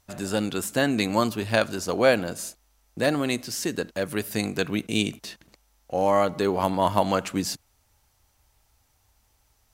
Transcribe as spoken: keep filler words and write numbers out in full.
this understanding, once we have this awareness, then we need to see that everything that we eat, or the, how, how much we